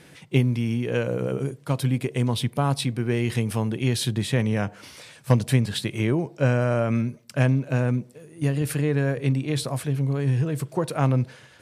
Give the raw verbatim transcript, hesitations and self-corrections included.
in die uh, katholieke emancipatiebeweging van de eerste decennia van de twintigste eeuw. Um, en um, jij refereerde in die eerste aflevering heel even kort aan een